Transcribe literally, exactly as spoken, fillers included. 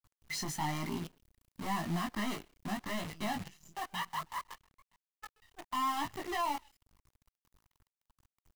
society. Yeah, not great. Not great. Yeah. uh, no.